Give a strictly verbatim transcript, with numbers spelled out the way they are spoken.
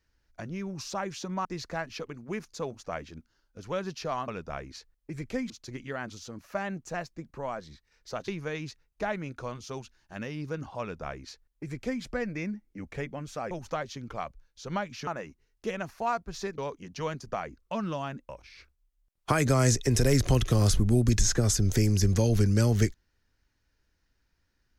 And you will save some money discount shopping with Toolstation, as well as a chance for holidays. If you're keen to get your hands on some fantastic prizes, such as T Vs, gaming consoles, and even holidays. If you keep spending, you'll keep on saving. Toolstation Club. So make sure money. Getting a five percent off, you join today. Online, Osh. Hi guys, in today's podcast we will be discussing themes involving male victims.